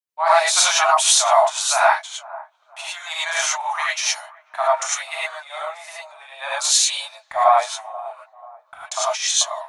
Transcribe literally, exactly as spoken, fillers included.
Why such an upstart as that? A puny, miserable creature, come between him and the only thing that he had ever seen in guise of a woman, a touchy soul.